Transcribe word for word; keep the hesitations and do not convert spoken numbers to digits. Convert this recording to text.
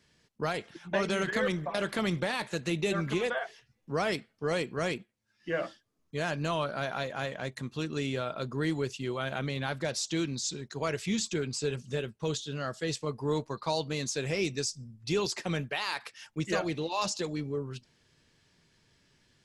Right. Or that are coming that are coming back that they didn't get. Back. Right, right, right. Yeah. Yeah, no, I, I, I completely uh, agree with you. I, I mean, I've got students, quite a few students that have, that have posted in our Facebook group or called me and said, hey, this deal's coming back. We thought yeah. we'd lost it. We were